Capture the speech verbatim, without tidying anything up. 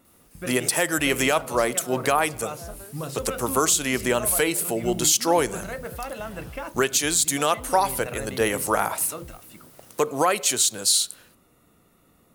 The integrity of the upright will guide them, but the perversity of the unfaithful will destroy them. Riches do not profit in the day of wrath, but righteousness